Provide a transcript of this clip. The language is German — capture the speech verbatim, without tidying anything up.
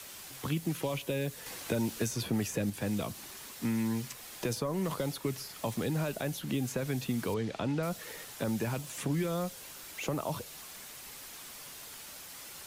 Briten vorstelle, dann ist es für mich Sam Fender. Der Song, noch ganz kurz auf den Inhalt einzugehen, seventeen Going Under, ähm, der hat früher schon auch